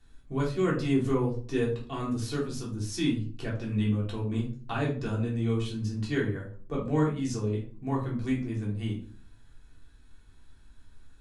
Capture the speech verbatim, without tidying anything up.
What your Gabriel did on the surface of the sea, Captain Nemo told me, I've done in the ocean's interior, but more easily, more completely than he.